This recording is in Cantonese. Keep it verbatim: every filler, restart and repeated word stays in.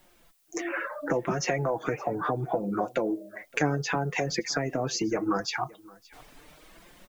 老闆請我去紅磡鴻樂道間餐廳食西多士飲奶茶